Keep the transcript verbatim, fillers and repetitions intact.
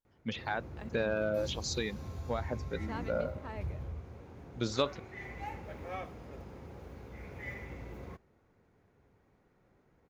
مش حياة اكيد. آه، شخصين، واحد في مش ال... هعمل مية حاجة. بالظبط.